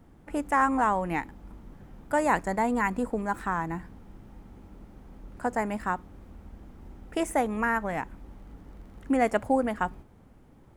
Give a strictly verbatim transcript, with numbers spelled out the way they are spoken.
พี่จ้างเราเนี่ยก็อยากจะได้งานที่คุ้มราคานะเข้าใจไหมครับพี่เซ็งมากเลยอะมีอะไรจะพูดไหมครับ